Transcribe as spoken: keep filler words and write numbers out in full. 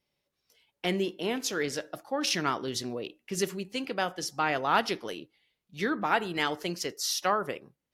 And the answer is, of course, you're not losing weight. Because if we think about this biologically, your body now thinks it's starving.